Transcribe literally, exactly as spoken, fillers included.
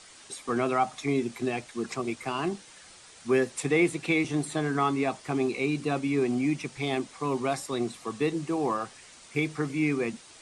For another opportunity to connect with Tony Khan. With today's occasion centered on the upcoming A E W and New Japan Pro Wrestling's Forbidden Door pay-per-view at